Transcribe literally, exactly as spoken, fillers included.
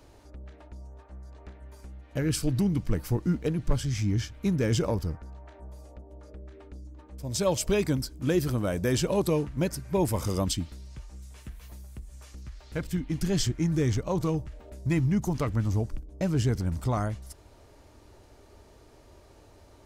Er is voldoende plek voor u en uw passagiers in deze auto. Vanzelfsprekend leveren wij deze auto met BOVAG-garantie. Hebt u interesse in deze auto? Neem nu contact met ons op en we zetten hem klaar